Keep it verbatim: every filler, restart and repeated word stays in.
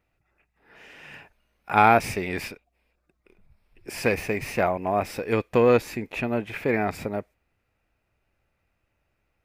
Ah, sim, isso, isso é essencial. Nossa, eu tô sentindo a diferença, né?